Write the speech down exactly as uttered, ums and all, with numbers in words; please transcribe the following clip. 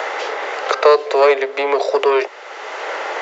кто твой любимый художник?